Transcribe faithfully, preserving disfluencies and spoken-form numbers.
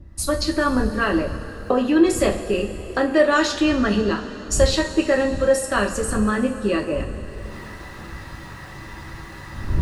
स्वच्छता मंत्रालय और यूनिसेफ के अंतर्राष्ट्रीय महिला सशक्तिकरण पुरस्कार से सम्मानित किया गया।